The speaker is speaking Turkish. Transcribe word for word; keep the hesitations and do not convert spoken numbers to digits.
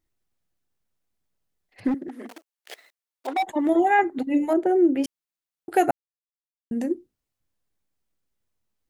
Ama tam olarak duymadığım bir şey bu kadar. Dedin.